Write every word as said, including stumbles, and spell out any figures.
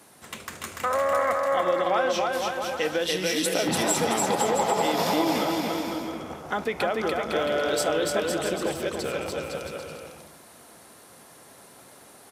En mode rage, et ben j'ai juste appuyé sur un bouton et boum, impeccable, impeccable. Euh, ça reste le truc en fait.